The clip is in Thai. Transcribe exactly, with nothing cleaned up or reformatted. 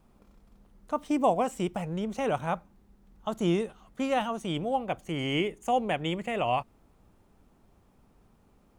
ก็พี่บอกว่าสีแผ่นนี้ไม่ใช่เหรอครับเอาสีพี่จะเอาสีม่วงกับสีส้มแบบนี้ไม่ใช่เหรอ